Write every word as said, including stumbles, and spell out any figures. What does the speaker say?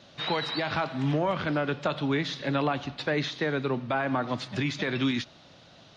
Kort, jij gaat morgen naar de tattooist en dan laat je twee sterren erop bij maken, want drie sterren doe je